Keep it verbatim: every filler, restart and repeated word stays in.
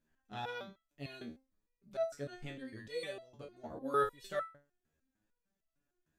um, and that's going to hinder your data a little bit more. Where if you start